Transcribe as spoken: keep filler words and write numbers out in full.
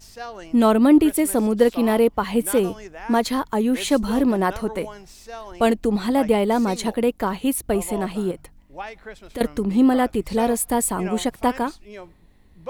नॉर्मंडीचे समुद्रकिनारे पाहायचे माझ्या आयुष्यभर मनात होते, पण तुम्हाला द्यायला माझ्याकडे काहीच पैसे नाहीयेत. तर तुम्ही मला तिथला रस्ता सांगू शकता का?